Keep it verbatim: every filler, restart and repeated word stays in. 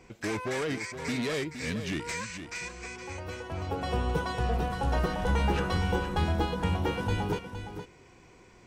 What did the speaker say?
four four eight B A N G.